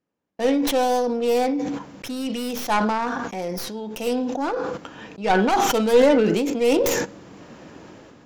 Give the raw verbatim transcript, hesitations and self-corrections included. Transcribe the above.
Ng Ser Miang, P V Sharma, and Choo Keng Kwang. You are not familiar with these names?